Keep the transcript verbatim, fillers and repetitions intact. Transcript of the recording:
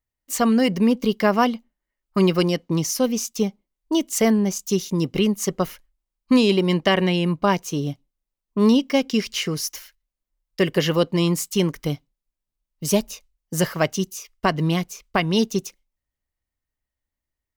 Со мной Дмитрий Коваль. У него нет ни совести, ни ценностей, ни принципов, ни элементарной эмпатии. Никаких чувств. Только животные инстинкты. Взять, захватить, подмять, пометить.